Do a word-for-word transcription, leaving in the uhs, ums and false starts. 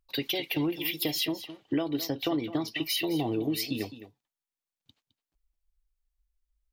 quelques modifications lors de sa tournée d'inspection dans le Roussillon.